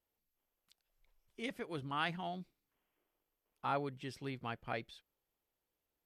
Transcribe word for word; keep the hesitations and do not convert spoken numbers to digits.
If it was my home, I would just leave my pipes